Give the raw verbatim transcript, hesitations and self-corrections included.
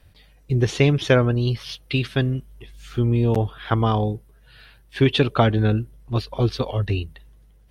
In the same ceremony, Stephen Fumio Hamao, future cardinal, was also ordained.